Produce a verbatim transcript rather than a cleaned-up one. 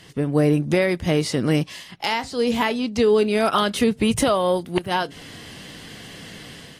Been waiting very patiently. Ashley, how you doing? You're on Truth Be Told without...